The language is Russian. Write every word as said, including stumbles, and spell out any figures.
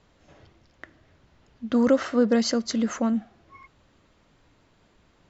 дуров выбросил телефон